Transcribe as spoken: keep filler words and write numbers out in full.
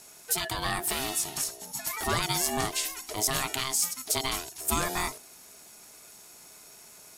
tickle our fancies quite as much as our guest today, former